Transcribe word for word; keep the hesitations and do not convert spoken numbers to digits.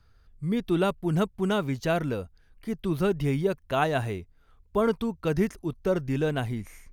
मी तुला पुनःपुन्हा विचारलं की तुझं ध्येय काय आहे, पण तू कधीच उत्तर दिलं नाहीस.